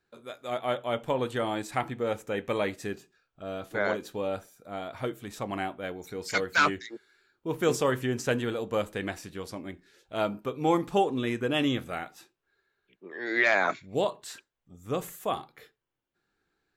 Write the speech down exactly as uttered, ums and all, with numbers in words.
I, I apologise. Happy birthday, belated, uh, for yeah. what it's worth. Uh, hopefully someone out there will feel sorry for you. We'll feel sorry for you and send you a little birthday message or something. Um, but more importantly than any of that, yeah. what the fuck